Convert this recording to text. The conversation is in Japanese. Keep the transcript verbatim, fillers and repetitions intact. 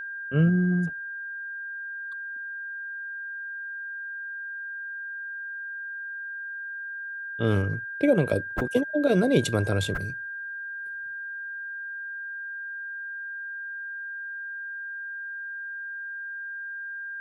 うーん。うん。てかなんか、沖縄が何一番楽しみ？